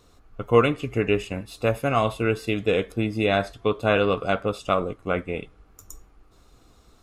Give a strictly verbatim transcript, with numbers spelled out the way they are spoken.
According to tradition, Stephen also received the ecclesiastical title of Apostolic Legate.